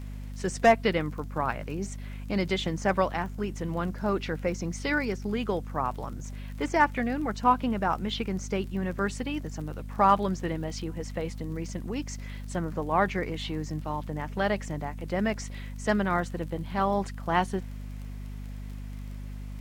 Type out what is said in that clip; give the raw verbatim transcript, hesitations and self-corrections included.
suspected improprieties. In addition, several athletes and one coach are facing serious legal problems. This afternoon, we're talking about Michigan State University, that some of the problems that M S U has faced in recent weeks, some of the larger issues involved in athletics and academics, seminars that have been held, classes